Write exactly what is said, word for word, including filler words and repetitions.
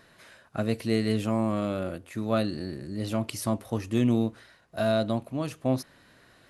avec les, les gens, euh, tu vois, les gens qui sont proches de nous. Euh, donc moi, je pense